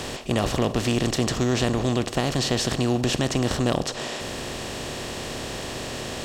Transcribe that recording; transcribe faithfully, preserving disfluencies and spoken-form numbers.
In de afgelopen vierentwintig uur zijn er honderdvijfenzestig nieuwe besmettingen gemeld.